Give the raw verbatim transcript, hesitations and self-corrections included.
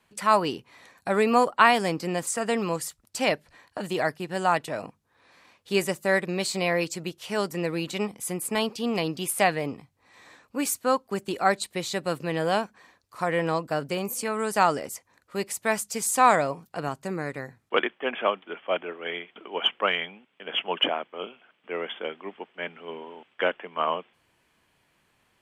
Tawi, a remote island in the southernmost tip of the archipelago. He is the third missionary to be killed in the region since nineteen ninety-seven. We spoke with the Archbishop of Manila, Cardinal Gaudencio Rosales, who expressed his sorrow about the murder. Well, it turns out that Father Ray was praying in a small chapel. There was a group of men who got him out.